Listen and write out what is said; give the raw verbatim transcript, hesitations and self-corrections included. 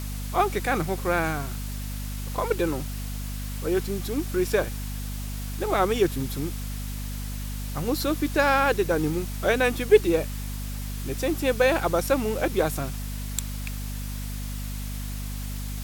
ɔnkeka ne ho koraa. Kɔm de no, ɔyɛ tuntum firi sɛ ne maame yɛ tuntum. Ahosuo fitaa deda ne mu. Ɔyɛ nantwi bi deɛ. Ne tenten bɛyɛ abasa mu aduasa.